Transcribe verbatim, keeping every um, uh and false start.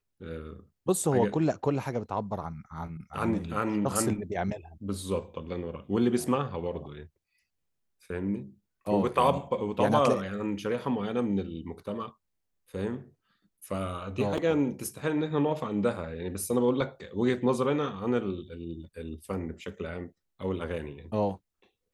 آه، بص، هو حاجه كل كل حاجه بتعبر عن عن عن عن عن الشخص اللي عن بيعملها. بالظبط، الله ينور عليك. واللي بيسمعها برضه يعني، فاهمني. اه يعني وبتعبر يعني وطبعا هتلاقي. يعني عن شريحه معينه من المجتمع، فاهم. فدي اه اه حاجه تستحيل ان احنا نقف عندها يعني. بس انا بقول لك وجهه نظرنا عن ال- ال- الفن بشكل عام او الاغاني يعني. اه